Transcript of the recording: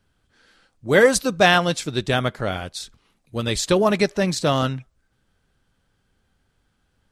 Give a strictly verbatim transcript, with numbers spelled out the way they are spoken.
Where's the balance for the Democrats when they still want to get things done,